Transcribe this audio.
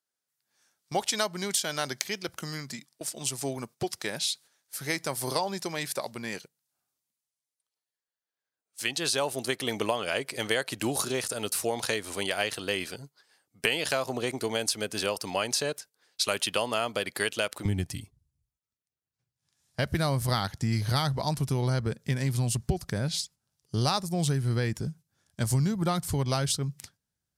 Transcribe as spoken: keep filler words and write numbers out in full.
Mocht je nou benieuwd zijn naar de GridLab community of onze volgende podcast, vergeet dan vooral niet om even te abonneren. Vind je zelfontwikkeling belangrijk en werk je doelgericht aan het vormgeven van je eigen leven? Ben je graag omringd door mensen met dezelfde mindset? Sluit je dan aan bij de GridLab community. Heb je nou een vraag die je graag beantwoord wil hebben in een van onze podcasts? Laat het ons even weten. En voor nu bedankt voor het luisteren.